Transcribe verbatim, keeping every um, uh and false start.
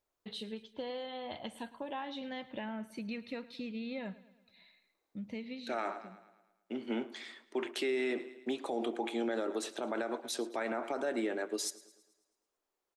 Eu tive que ter essa coragem, né, pra seguir o que eu queria. Não teve jeito. Tá. Uhum. Porque me conta um pouquinho melhor. Você trabalhava com seu pai na padaria, né? Você